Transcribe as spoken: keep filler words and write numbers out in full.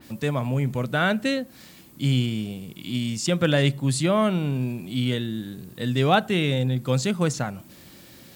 Son temas muy importantes y, y siempre la discusión y el, el debate en el Consejo es sano.